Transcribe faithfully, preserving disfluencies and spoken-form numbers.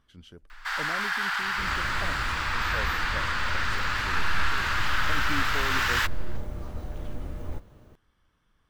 relationship. A managing to even Thank you for your